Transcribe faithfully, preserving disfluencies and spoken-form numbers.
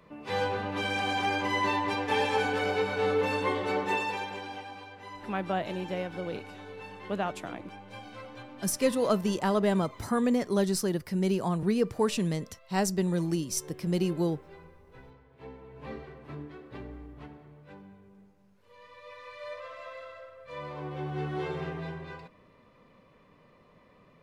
My butt any day of the week without trying. A schedule of the Alabama Permanent Legislative Committee on Reapportionment has been released. The committee will